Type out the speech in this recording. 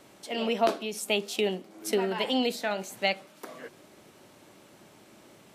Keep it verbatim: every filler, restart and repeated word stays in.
And we hope you stay tuned to Bye-bye. the English songs that